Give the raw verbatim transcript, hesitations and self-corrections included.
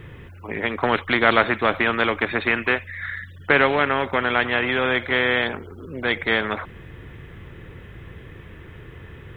muy bien cómo explicar la situación de lo que se siente, pero bueno, con el añadido de que de que nos